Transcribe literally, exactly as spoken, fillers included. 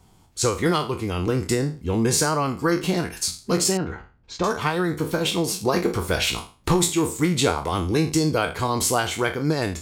So if you're not looking on LinkedIn, you'll miss out on great candidates like Sandra. Start hiring professionals like a professional. Post your free job on linkedin dot com slash recommend